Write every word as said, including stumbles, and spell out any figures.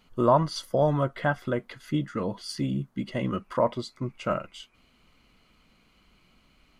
Lond's former Catholic cathedral see became a Protestant church.